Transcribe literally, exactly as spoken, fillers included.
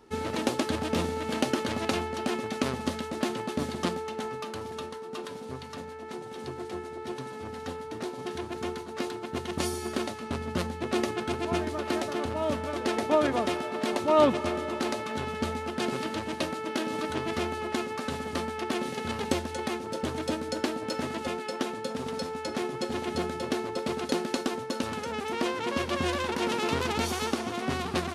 Aplausos!